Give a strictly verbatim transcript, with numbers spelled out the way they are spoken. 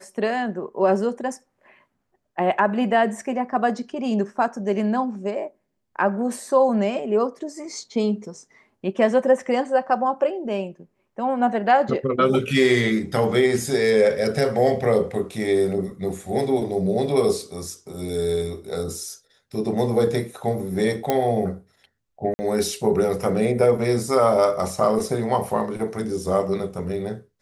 mostrando as outras é, habilidades que ele acaba adquirindo. O fato dele não ver aguçou nele outros instintos e que as outras crianças acabam aprendendo. Então, na verdade, Tô falando que talvez é, é até bom para porque no, no fundo, no mundo, as, as, eh, as- todo mundo vai ter que conviver com, com esses problemas também. Talvez a, a sala seria uma forma de aprendizado, né? Também, né?